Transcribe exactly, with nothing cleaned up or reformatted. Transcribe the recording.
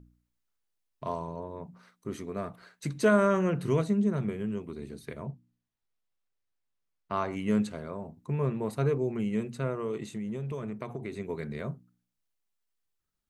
아, 그러시구나. 직장을 들어가신 지는 한 몇 년 정도 되셨어요? 아, 이 년 차요? 그러면 뭐 사대 보험을 이 년 차로, 지금 이 년 동안 받고 계신 거겠네요?